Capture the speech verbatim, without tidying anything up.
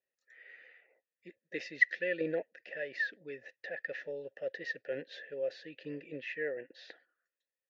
This is clearly not the case with TACAFul participants who are seeking insurance.